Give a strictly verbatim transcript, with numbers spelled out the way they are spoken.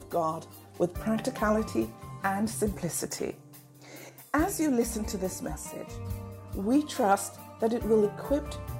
God with practicality and simplicity. As you listen to this message, we trust that it will equip